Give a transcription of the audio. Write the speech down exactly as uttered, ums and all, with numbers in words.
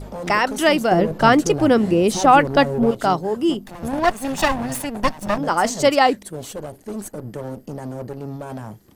Cab driver ಕಾಂಚೀಪುರಂಗೆ short cut ಮೂಲಕ ಹೋಗಿ ಮೂವತ್ತು ನಿಮಿಷ ಉಳಿಸಿದ್ದಕ್ಕೆ ನಂಗೆ ಆಶ್ಚರ್ಯ ಆಯ್ತು.